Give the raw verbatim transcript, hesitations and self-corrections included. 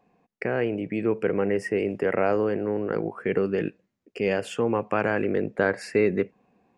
Cada individuo permanece enterrado en un agujero del que asoma para alimentarse de